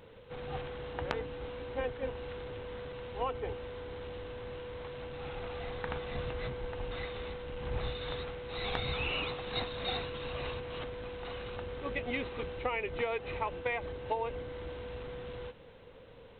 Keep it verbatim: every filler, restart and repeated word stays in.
Ready? Attention. Launching. Still getting used to trying to judge how fast to pull it.